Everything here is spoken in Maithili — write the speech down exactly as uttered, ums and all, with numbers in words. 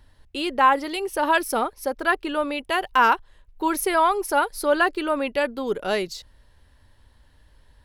ई दार्जिलिंग शहरसँ सत्रह किलोमीटर आ कुर्सेओङसँ सोलह किलोमीटर दूर अछि।